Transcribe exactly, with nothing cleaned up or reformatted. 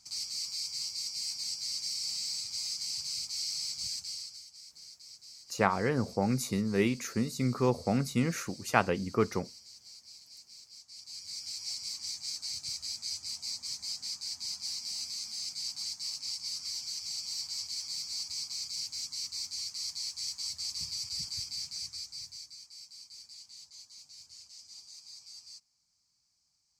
假刃黄芩为唇形科黄芩属下的一个种。